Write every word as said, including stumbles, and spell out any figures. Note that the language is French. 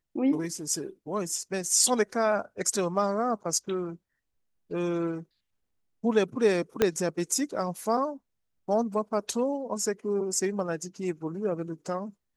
Oui, Oui, c'est, c'est, ouais, c'est- mais ce sont des cas extrêmement rares parce que euh, pour les, pour les, pour les diabétiques enfants, bon, on ne voit pas trop. On sait que c'est une maladie qui évolue avec le temps.